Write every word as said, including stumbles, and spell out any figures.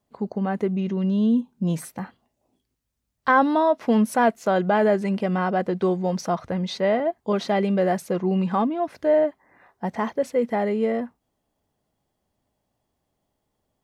حکومت بیرونی نیستن. اما پانصد سال بعد از اینکه معبد دوم ساخته میشه، اورشلیم به دست رومی ها میفته و تحت سیطره